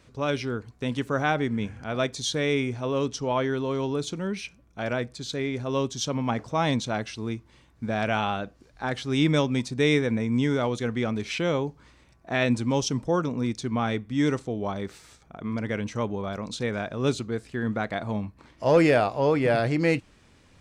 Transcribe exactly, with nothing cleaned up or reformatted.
Pleasure. Thank you for having me. I'd like to say hello to all your loyal listeners. I'd like to say hello to some of my clients, actually, that uh, actually emailed me today and they knew I was going to be on the show. And most importantly, to my beautiful wife. I'm going to get in trouble if I don't say that. Elizabeth, here and back at home. Oh, yeah. Oh, yeah. He made